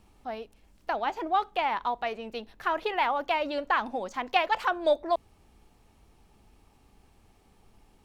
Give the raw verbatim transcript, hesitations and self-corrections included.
เฮ้ยแต่ว่าฉันว่าแกเอาไปจริงๆคราวที่แล้วแกยืมต่างหูฉันแกก็ทำมุกลง